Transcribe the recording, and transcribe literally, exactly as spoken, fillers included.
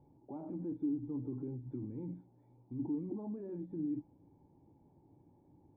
Quatro pessoas estão tocando instrumentos, incluindo uma mulher vestida de